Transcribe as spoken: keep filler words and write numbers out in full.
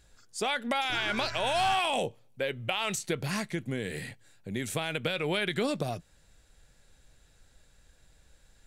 Suck my mu- Oh! They bounced it back at me. I need to find a better way to go about